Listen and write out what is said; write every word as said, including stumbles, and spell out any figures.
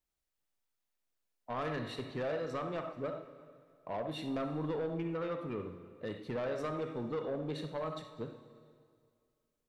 Aynen işte kiraya zam yaptılar. Abi şimdi ben burada on bin liraya oturuyorum. E, kiraya zam yapıldı, on beşe falan çıktı.